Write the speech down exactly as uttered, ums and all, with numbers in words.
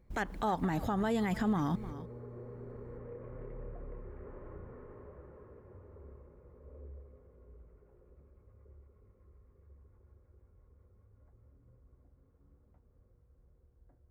ตัดออกหมายความว่ายังไงคะหมอ